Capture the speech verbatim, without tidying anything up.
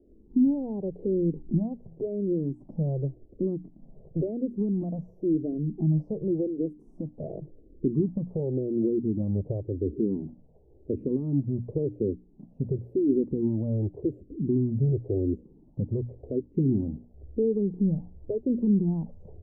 Your attitude. That's dangerous, kid. Look, bandits wouldn't let us see them, and they certainly wouldn't just sit there. The group of four men waited on the top of the hill. As Shallan drew closer, she could see that they were wearing crisp blue uniforms that looked quite genuine. We'll wait here. They can come to us.